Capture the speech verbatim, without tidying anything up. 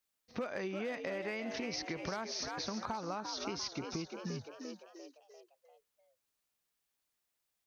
På øyet er det en fiskeplass som kalles Fiskepytten.